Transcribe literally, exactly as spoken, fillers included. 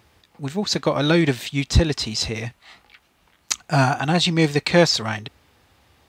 we've also got a load of utilities here, uh, and as you move the cursor around,